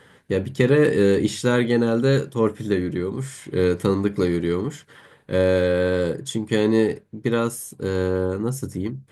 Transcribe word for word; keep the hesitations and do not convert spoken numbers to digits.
Ya bir kere e, işler genelde torpille yürüyormuş, e, tanıdıkla yürüyormuş. E, çünkü hani biraz e, nasıl diyeyim?